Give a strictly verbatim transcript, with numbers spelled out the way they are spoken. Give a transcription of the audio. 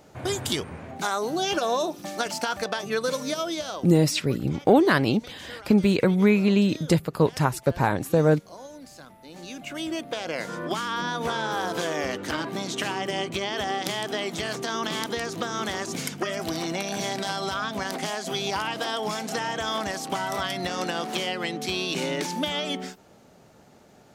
Thank you. A little? Let's talk about your little yo-yo. Nursery or nanny can be a really difficult task for parents. There are... Own something, you treat it better. While other companies try to get ahead, they just don't have this bonus. We're winning in the long run because we are the ones that own us. While I know no guarantee is made...